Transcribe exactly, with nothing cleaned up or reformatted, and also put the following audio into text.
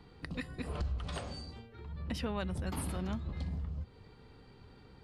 Ich hole mal das letzte, ne?